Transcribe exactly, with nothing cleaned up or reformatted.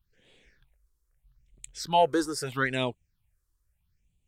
Small businesses right now